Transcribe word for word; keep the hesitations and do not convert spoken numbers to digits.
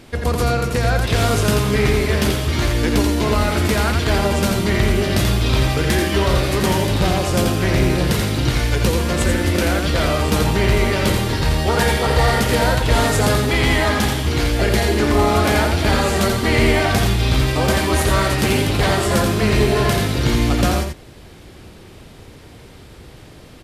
E portarti a casa mia e coccolarti a casa mia, perché io amo casa mia e torno sempre a casa mia. Vorrei portarti a casa mia, perché il mio cuore a casa mia. Vorrei mostrarti casa mia.